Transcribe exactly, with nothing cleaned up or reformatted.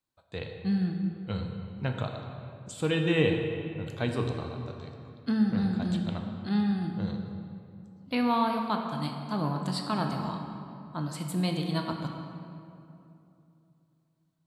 あって、うん、うん、なんかそれでなんか解像度が上がったという、うんうんうん、感じかな。うんうん、それは良かったね。多分私からではあの説明できなかった